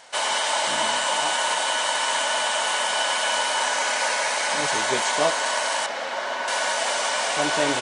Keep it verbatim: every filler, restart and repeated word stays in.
This is good stuff. Sometimes